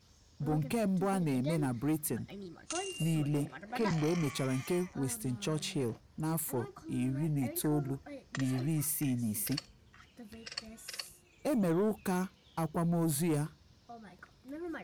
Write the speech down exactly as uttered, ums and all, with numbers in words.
bụ nke mbụ a na-eme na Britain niile kemgbe emechara nke Winston Churchill n'afọ iri na itoolu na iri isii na ise. E mere ụka akwamozu ya